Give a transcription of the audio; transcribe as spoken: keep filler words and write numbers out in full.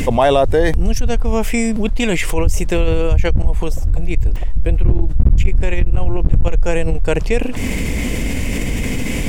Că mai late? Nu știu dacă va fi utilă și folosită așa cum a fost gândită. Pentru cei care n-au loc de parcare în cartier,